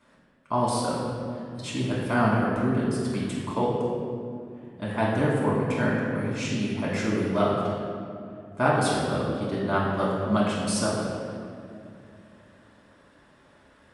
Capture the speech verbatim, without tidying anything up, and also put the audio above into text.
Also, that she had found her prudence to be too cold, and had therefore returned where she had truly loved, Vavasor, though he did not love much himself.